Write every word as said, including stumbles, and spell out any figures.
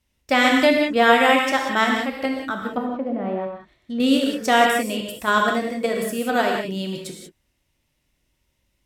ടാന്റൺ വ്യാഴാഴ്ച മാൻഹട്ടൻ അഭിഭാഷകനായ ലീ റിച്ചാർഡ്സിനെ സ്ഥാപനത്തിന്റെ റിസീവറായി നിയമിച്ചു.